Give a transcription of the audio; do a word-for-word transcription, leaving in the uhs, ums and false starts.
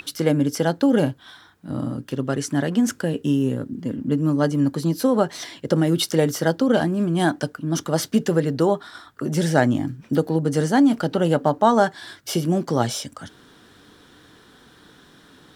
учителями литературы Кира Борисовна Рогинская и Людмила Владимировна Кузнецова. Это мои учителя литературы. Они меня так немножко воспитывали до дерзания, до клуба дерзания, в который я попала в седьмом классе.